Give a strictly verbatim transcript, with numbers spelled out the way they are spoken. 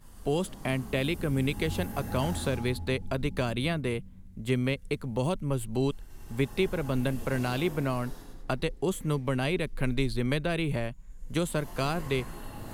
post and telecommunication account service ਦੇ ਅਧਿਕਾਰੀਆਂ ਦੇ ਜਿੰਮੇ ਇੱਕ ਬਹੁਤ ਮਜ਼ਬੂਤ ਵਿੱਤੀ ਪ੍ਰਬੰਧਨ ਪ੍ਰਣਾਲੀ ਬਣਾਉਣ ਅਤੇ ਉਸ ਨੂੰ ਬਣਾਈ ਰੱਖਣ ਦੀ ਜ਼ਿੰਮੇਦਾਰੀ ਹੈ, ਜੋ ਸਰਕਾਰ ਦੇ